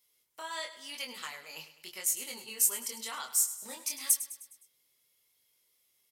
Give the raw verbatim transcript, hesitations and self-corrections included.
But you didn't hire me because you didn't use LinkedIn Jobs. LinkedIn has